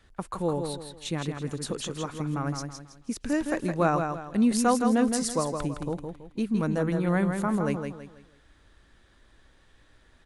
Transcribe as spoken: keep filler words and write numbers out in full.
Of course, she added with a touch of laughing malice, he's perfectly well, and you seldom notice well people, even when they're in your own family.